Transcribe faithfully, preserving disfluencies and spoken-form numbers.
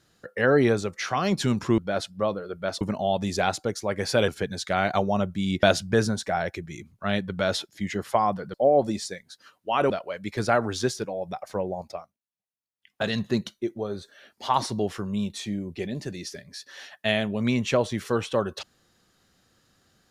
areas of trying to improve best brother, the best in all these aspects. Like I said, a fitness guy, I want to be best business guy I could be, right? The best future father, all these things. Why do that way? Because I resisted all of that for a long time. I didn't think it was possible for me to get into these things. And when me and Chelsea first started talking,